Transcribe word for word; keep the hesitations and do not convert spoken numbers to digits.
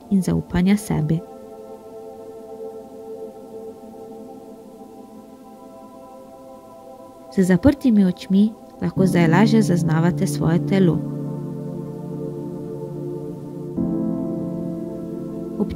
i zaufania Seby. Z zaprtimi očmi lahko zdaj lažje zaznavate svoje telo. Ob